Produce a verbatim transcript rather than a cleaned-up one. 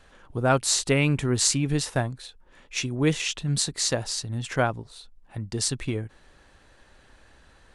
Without staying to receive his thanks, she wished him success in his travels and disappeared.